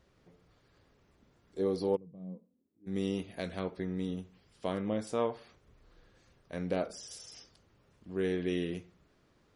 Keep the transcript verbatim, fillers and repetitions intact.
it was all about me and helping me find myself. And that's really